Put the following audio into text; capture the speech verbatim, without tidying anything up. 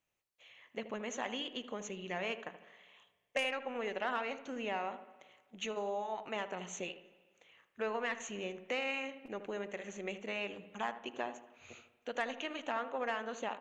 Después me salí y conseguí la beca. Pero como yo trabajaba y estudiaba, yo me atrasé. Luego me accidenté, no pude meter ese semestre en las prácticas. Total es que me estaban cobrando, o sea,